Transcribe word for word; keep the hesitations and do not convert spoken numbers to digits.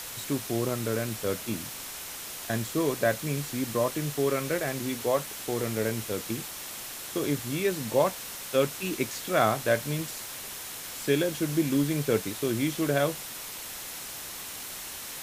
is to four hundred thirty. And so that means he brought in four hundred and he got four hundred thirty. So if he has got thirty extra, that means seller should be losing thirty. So he should have